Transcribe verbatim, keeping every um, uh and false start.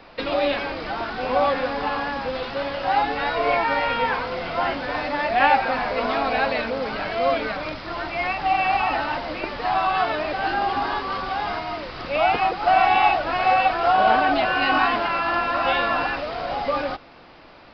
Gracias, Señor, aleluya, gloria.